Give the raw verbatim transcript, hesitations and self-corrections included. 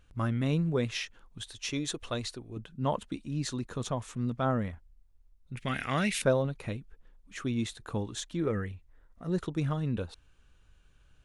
My main wish was to choose a place that would not be easily cut off from the barrier, and my eye fell on a cape which we used to call the Skewery, a little behind us.